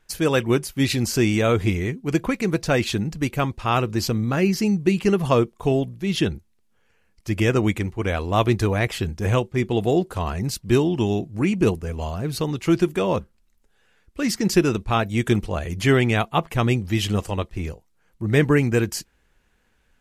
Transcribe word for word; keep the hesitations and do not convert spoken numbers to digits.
It's Phil Edwards, Vision C E O here, with a quick invitation to become part of this amazing beacon of hope called Vision. Together we can put our love into action to help people of all kinds build or rebuild their lives on the truth of God. Please consider the part you can play during our upcoming Vision-a-thon appeal, remembering that it's